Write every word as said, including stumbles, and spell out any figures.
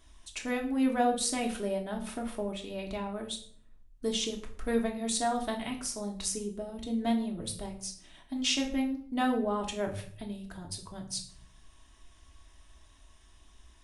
Trim we rode safely enough for forty-eight hours, the ship proving herself an excellent sea-boat in many respects, and shipping no water of any consequence.